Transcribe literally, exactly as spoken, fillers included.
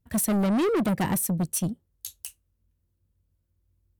ka sallame mu daga asibiti.